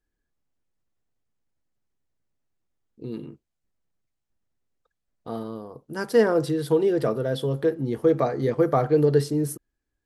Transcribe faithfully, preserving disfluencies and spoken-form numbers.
嗯。啊，那这样其实从另一个角度来说，跟你会把也会把更多的心思